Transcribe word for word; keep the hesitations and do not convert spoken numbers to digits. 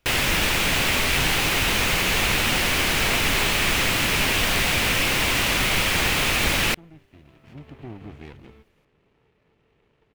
Junto com o governo.